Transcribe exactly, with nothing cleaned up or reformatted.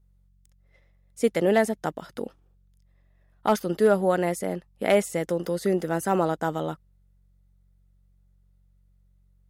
Sitten yleensä tapahtuu. Astun työhuoneeseen ja essee tuntuu syntyvän samalla tavalla